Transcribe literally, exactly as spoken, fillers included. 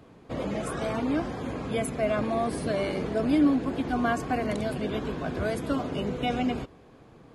en este año y esperamos eh, lo mismo, un poquito más para el año dos mil veinticuatro. ¿Esto en qué beneficio?